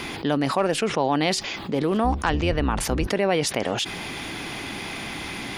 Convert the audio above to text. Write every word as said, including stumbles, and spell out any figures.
lo mejor de sus fogones del uno al diez de marzo. Victoria Ballesteros.